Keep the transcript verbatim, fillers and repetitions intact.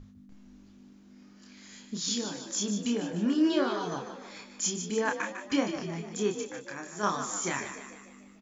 Я тебя меняла, тебя опять надеть оказался.